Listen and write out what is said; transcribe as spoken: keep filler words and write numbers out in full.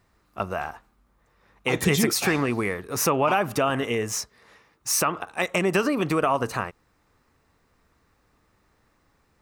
of that. It's, it's you... extremely weird. So what I've done is some, and it doesn't even do it all the time.